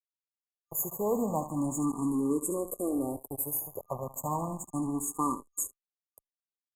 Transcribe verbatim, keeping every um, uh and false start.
A security mechanism on the original tarmac consisted of a challenge and response.